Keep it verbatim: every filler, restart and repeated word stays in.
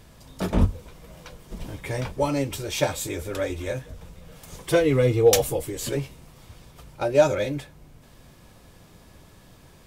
Okay, one end to the chassis of the radio. Turn your radio off, obviously, and the other end